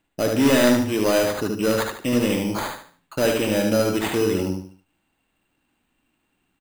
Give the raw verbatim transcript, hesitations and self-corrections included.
Again, he lasted just innings, taking a no decision.